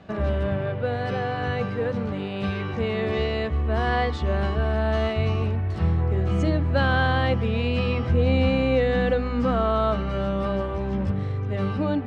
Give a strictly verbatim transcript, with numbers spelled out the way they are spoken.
But I couldn't leave here if I tried. 'Cause if I leave here tomorrow, there would